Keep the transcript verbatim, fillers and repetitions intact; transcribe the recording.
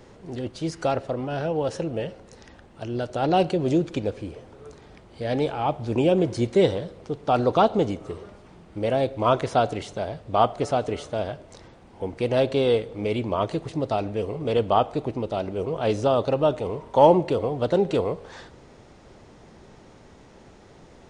जो चीज़ कार फरमा है वो असल में अल्लाह ताला के वजूद की नफ़ी है। यानी आप दुनिया में जीते हैं तो ताल्लुकात में जीते हैं। मेरा एक माँ के साथ रिश्ता है, बाप के साथ रिश्ता है। मुमकिन है कि मेरी माँ के कुछ मुतालबे हों, मेरे बाप के कुछ मुतालबे हों, अज़्ज़ा अक़रबा के हों, कौम के हों, वतन के हों,